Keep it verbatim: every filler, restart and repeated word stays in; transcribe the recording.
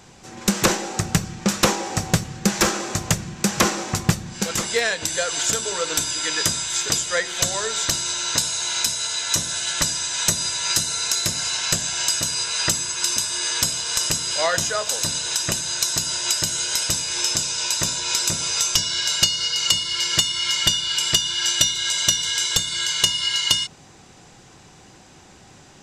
Once again, you've got cymbal rhythms. You can do straight fours. Or shuffle.